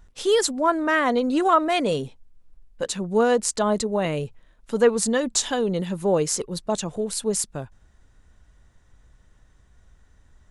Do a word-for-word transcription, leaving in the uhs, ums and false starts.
He is one man and you are many." But her words died away, for there was no tone in her voice, it was but a hoarse whisper.